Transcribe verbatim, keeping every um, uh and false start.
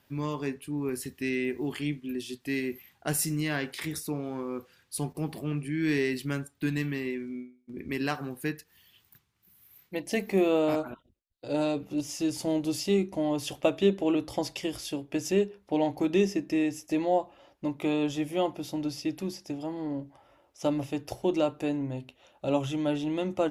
mort et tout, c'était horrible. J'étais assigné à écrire son, euh, son compte rendu et je maintenais mes, mes larmes en fait. Mais tu sais que euh, euh, c'est son dossier qu'on- sur papier pour le transcrire sur P C, pour l'encoder, c'était c'était moi. Donc euh, j'ai vu un peu son dossier et tout, c'était vraiment... Ça m'a fait trop de la peine, mec. Alors j'imagine même pas